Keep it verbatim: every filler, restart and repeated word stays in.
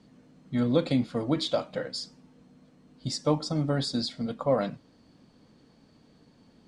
You're looking for witch-doctors. He spoke some verses from the Koran.